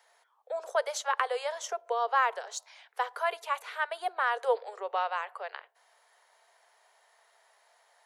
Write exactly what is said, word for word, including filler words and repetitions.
اون خودش و علایقش رو باور داشت و کاری کرد همه مردم اون رو باور کنن.